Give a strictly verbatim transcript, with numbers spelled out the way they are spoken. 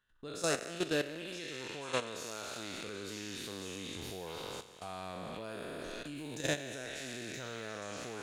Looks like Evil Dead, we didn't get a report on this last week, but it was news from the week before. Um, but Evil Dead is actually